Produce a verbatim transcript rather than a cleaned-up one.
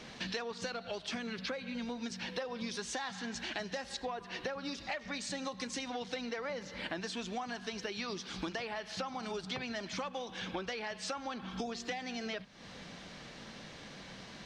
They will set up alternative trade union movements. They will use assassins and death squads. They will use every single conceivable thing there is. And this was one of the things they used. When they had someone who was giving them trouble, when they had someone who was standing in their